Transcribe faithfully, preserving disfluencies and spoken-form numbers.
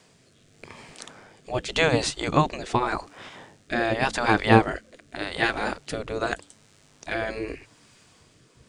what you do is you open the file. Uh, you have to have Java, uh, Java to do that. Um,